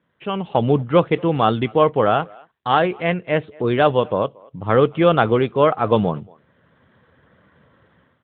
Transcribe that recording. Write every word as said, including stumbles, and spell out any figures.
সমুদ্ৰ সেতু মালদ্বীপৰ পৰা আই এন এছ ঐৰাৱতত ভাৰতীয় নাগৰিকৰ আগমন